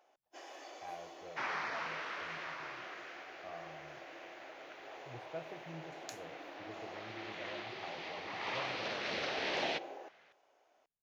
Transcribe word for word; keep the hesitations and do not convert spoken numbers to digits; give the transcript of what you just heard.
as the, the Giants tend to do. Um, the special teams are split because the Rangers are better on the power play.